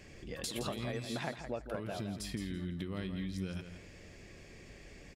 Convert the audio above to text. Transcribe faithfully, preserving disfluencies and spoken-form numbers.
Yes, well, I have max luck right now. Potion two, do I use that?